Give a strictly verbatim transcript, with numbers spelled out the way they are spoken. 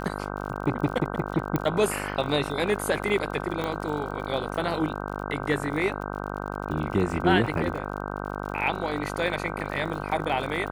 طب بص، طب ماشي، يعني انت سالتني يبقى الترتيب اللي انا قلته غلط، فانا هقول الجاذبيه، الجاذبيه بعد كده عمو اينشتاين عشان كان ايام الحرب العالميه،